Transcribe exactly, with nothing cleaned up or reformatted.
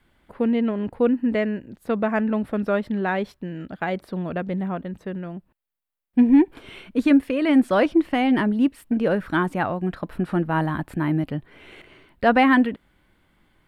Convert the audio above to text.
Kundinnen und Kunden denn zur Behandlung von solchen leichten Reizungen oder Bindehautentzündungen? Mhm. Ich empfehle in solchen Fällen am liebsten die Euphrasia-Augentropfen von Wala Arzneimittel. Dabei handelt